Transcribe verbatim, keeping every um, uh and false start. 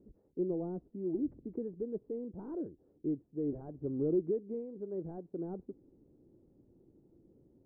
in the last few weeks because it's been the same pattern. It's they've had some really good games and they've had some absolute